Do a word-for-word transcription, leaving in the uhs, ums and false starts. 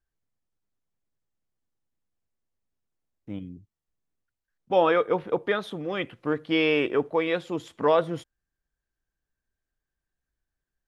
Sim. Bom, eu, eu, eu penso muito porque eu conheço os prós e os